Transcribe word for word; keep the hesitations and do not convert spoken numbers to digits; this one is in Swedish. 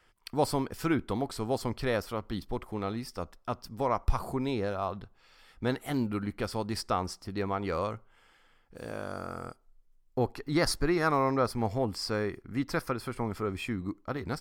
vad som, förutom också vad som krävs för att bli sportjournalist, att, att vara passionerad men ändå lyckas ha distans till det man gör. Eh, och Jesper är en av de där som har hållit sig, vi träffades första gången för över tjugo, ja det är nästan